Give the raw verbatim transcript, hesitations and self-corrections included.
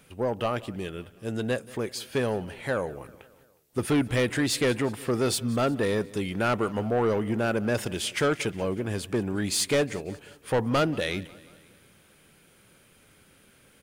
well documented in the Netflix film Heroin. The food pantry scheduled for this Monday at the Nybert Memorial United Methodist Church in Logan has been rescheduled for Monday,